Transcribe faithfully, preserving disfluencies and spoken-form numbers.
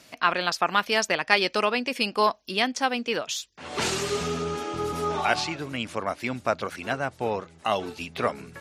Abren las farmacias de la calle Toro veinticinco y Ancha veintidós. Ha sido una información patrocinada por Auditrom,